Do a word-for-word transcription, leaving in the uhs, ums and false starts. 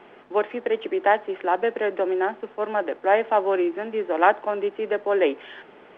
Vor fi precipitații slabe, predominant sub formă de ploaie, favorizând izolat condiții de polei.